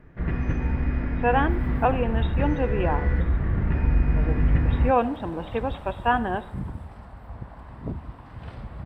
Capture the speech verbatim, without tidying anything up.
Seran alienacions avials. Les edificacions, amb les seves façanes,